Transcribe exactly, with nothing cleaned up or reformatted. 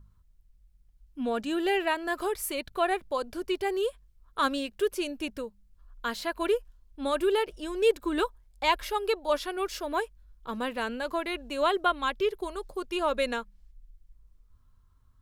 Modular রান্নাঘর set করার পদ্ধতিটা নিয়ে আমি একটু চিন্তিত। আশা করি মডুলার ইউনিটগুলো একসঙ্গে বসানোর সময় আমার রান্নাঘরের দেওয়াল বা মাটির কোনও ক্ষতি হবে না।